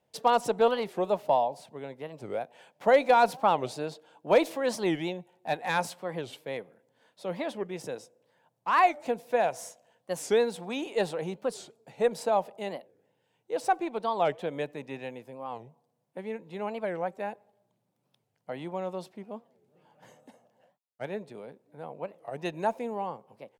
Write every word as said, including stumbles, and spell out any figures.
responsibility for the faults. We're going to get into that. Pray God's promises, wait for his leading, and ask for his favor. So here's what he says. I confess that sins we Israel, he puts himself in it. You know, some people don't like to admit they did anything wrong. Have you, do you know anybody like that? Are you one of those people? I didn't do it. No, what? I did nothing wrong. Okay.